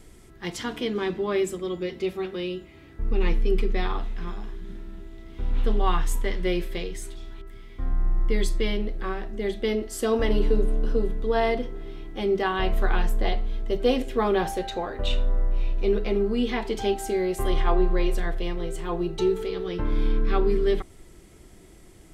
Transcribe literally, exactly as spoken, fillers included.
I tuck in my boys a little bit differently when I think about uh, the loss that they faced. There's been uh, there's been so many who've who've bled and died for us that that they've thrown us a torch, and and we have to take seriously how we raise our families, how we do family, how we live.